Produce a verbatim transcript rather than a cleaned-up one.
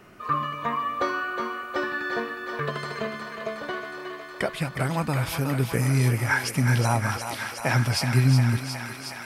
Κάποια πράγματα φαίνονται περίεργα στην Ελλάδα, εάν τα συγκρίνουμε